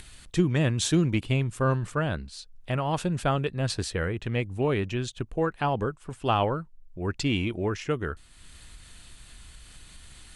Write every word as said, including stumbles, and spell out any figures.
Two men soon became firm friends, and often found it necessary to make voyages to Port Albert for flour, or tea, or sugar.